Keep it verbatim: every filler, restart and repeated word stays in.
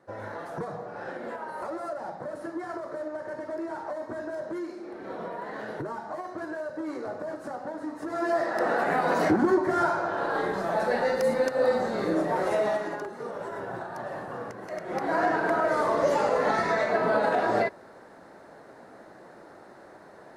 Allora proseguiamo con la categoria Open B. La Open B, la terza posizione, Luca